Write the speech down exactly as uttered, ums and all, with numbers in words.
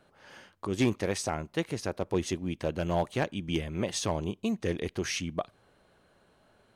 così interessante che è stata poi seguita da Nokia, I B M, Sony, Intel e Toshiba.